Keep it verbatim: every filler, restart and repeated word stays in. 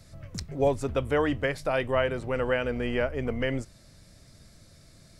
was that the very best A graders went around in the uh, in the men's